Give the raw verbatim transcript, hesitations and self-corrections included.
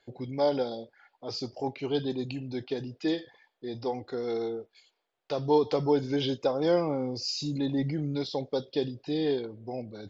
beaucoup de mal à, à se procurer des légumes de qualité. Et donc, euh, t'as beau, t'as beau être végétarien, euh, si les légumes ne sont pas de qualité, euh, bon, ben,